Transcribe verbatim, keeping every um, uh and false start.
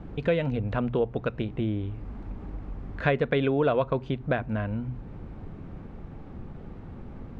นี่ก็ยังเห็นทำตัวปกติดีใครจะไปรู้ล่ะว่าเขาคิดแบบนั้น